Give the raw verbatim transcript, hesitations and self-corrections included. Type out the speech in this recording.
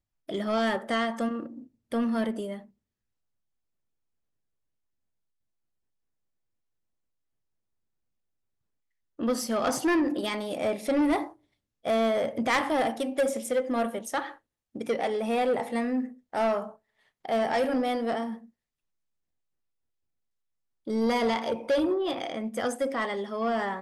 اللي هو بتاع توم توم هاردي ده. بصي، هو اصلا يعني الفيلم ده، آه، انت عارفة اكيد سلسلة مارفل صح؟ بتبقى اللي هي الافلام اه آه، ايرون مان بقى. لا لا، التاني انت قصدك على اللي هو